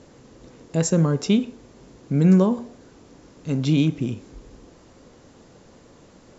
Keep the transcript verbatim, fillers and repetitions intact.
S M R T MINLAW and G E P